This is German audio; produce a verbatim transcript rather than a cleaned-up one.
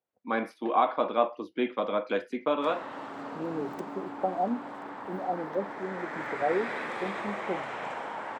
Meinst du a Quadrat plus b Quadrat gleich c Quadrat? Nee, nee, ich fange an in einem rechtwinkligen Dreieck und einen Punkt.